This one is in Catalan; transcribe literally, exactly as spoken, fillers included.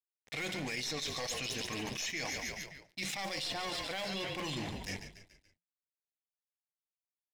redueix els costos de producció i fa baixar el preu del producte.